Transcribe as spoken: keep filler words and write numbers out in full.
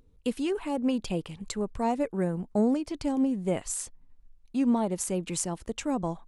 If you had me taken to a private room only to tell me this, you might have saved yourself the trouble.